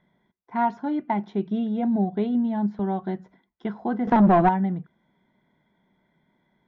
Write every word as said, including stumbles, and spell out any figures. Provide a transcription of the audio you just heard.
ترس‌های بچگی یه موقعی میان سراغت که خودت هم باور نمی‌کنی.